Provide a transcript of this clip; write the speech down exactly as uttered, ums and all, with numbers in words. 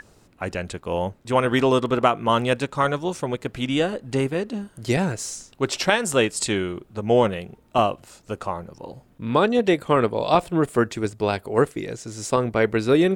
identical. Do you want to read a little bit about Manhã de Carnaval from Wikipedia, David? Yes. Which translates to the morning of the carnival. Manhã de Carnaval, often referred to as Black Orpheus, is a song by Brazilian